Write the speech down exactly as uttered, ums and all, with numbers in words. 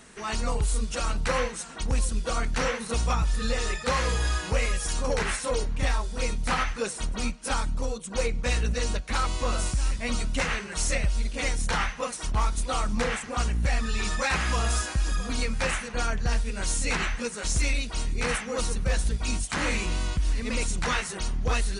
I know some John Does with some dark clothes about to let it go. West Coast, SoCal, we talk us. We talk codes way better than the coppers. And you can't intercept, you can't stop us. Oxnard, most wanted family rappers. We invested our life in our city, cause our city is where Sylvester eats Tweety. It makes it wiser, wiser